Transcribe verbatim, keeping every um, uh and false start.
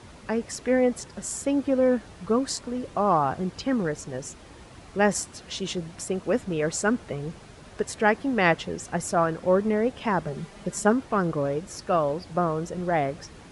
I experienced a singular ghostly awe and timorousness, lest she should sink with me or something. But striking matches, I saw an ordinary cabin, with some fungoids, skulls, bones, and rags,